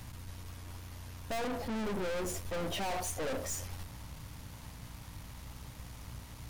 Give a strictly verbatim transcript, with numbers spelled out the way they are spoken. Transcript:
Both movies from Chopsticks!